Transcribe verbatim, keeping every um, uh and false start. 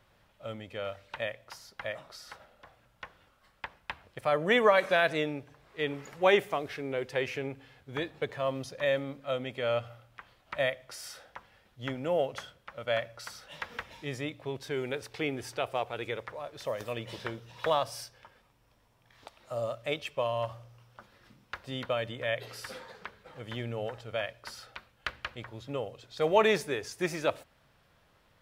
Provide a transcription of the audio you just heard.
omega x, x. If I rewrite that in, in wave function notation, it becomes m omega x u naught of x is equal to, and let's clean this stuff up, how to get a, sorry, not equal to, plus uh, h bar d by dx of u naught of x equals naught. So what is this? This is a